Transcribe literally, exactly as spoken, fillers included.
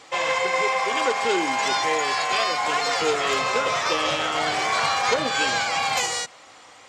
The number two prepares Addison for a touchdown. Trojan.